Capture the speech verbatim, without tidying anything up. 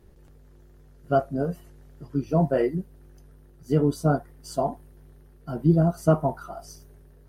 vingt-neuf rue Jean Bayle, zéro cinq, cent à Villars-Saint-Pancrace